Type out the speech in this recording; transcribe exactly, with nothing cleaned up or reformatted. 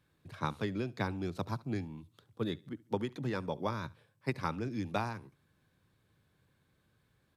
ถามไปเรื่องการเมืองสักพักหนึ่งพลเอกประวิตรก็พยายามบอกว่าให้ถามเรื่องอื่นบ้าง